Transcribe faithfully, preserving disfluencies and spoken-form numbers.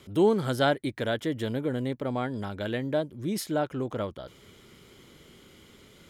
दोन हजार इकराचे जनगणने प्रमाण नागालँडांत वीस लाख लोक रावतात.